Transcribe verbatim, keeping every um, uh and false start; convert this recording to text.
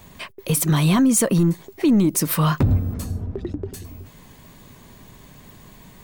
ist Miami so in wie nie zuvor.